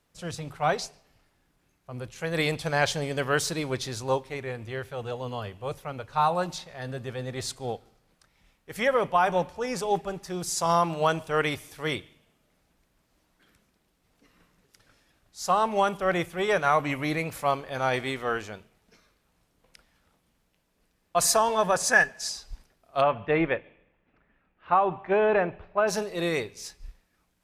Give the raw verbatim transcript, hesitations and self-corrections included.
Sisters in Christ from the Trinity International University, which is located in Deerfield, Illinois, both from the college and the Divinity School. If you have a Bible, please open to Psalm one thirty-three. Psalm one thirty-three, and I'll be reading from N I V version. A song of ascents of David. How good and pleasant it is